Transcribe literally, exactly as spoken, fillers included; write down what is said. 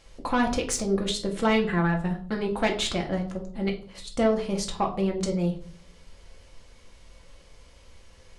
Quite extinguished the flame, however, only quenched it a little, and it still hissed hotly underneath.